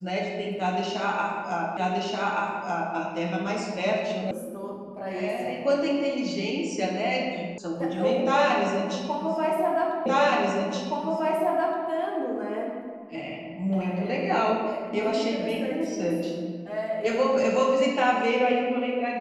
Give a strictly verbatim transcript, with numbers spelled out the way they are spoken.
né, de tentar deixar a, a, deixar a, a, a terra mais fértil. Para isso. É, enquanto a inteligência, né, de, são rudimentares, a gente como vai se adaptar, a gente como vai se adaptando, né? É muito legal. Eu achei bem interessante. É, eu vou eu vou visitar a Aveiro aí, eu vou lembrar